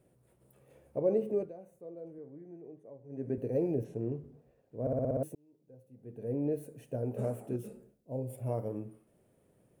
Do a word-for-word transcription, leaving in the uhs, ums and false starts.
Aber nicht nur das, sondern wir rühmen uns auch in den Bedrängnissen, weil wir wissen, dass die Bedrängnis standhaftes Ausharren